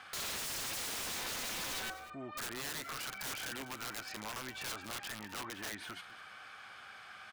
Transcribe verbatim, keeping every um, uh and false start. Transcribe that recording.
U karijeri košarkaša Ljubodraga Simonovića značajni događaji su